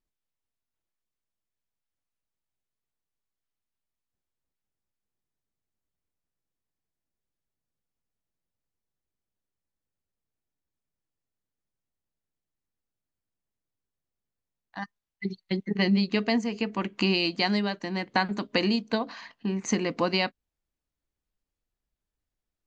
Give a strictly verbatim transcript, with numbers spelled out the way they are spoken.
Ah, ya, ya entendí. Yo pensé que porque ya no iba a tener tanto pelito, se le podía...